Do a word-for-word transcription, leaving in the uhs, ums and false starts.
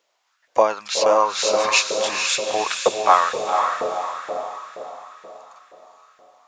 by themselves sufficient to support a baron.